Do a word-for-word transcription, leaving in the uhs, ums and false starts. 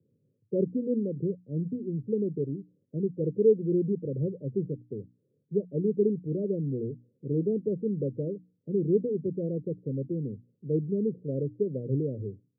कर्क्युमिनमध्ये anti inflammatory आणि कर्करोग विरोधी प्रभाव असू शकतो. या अलीकडील पुराव्यांमुळे रोगांपासून बचाव आणि रोग उपचाराच्या क्षमतेने वैज्ञानिक स्वारस्य वाढले आहे.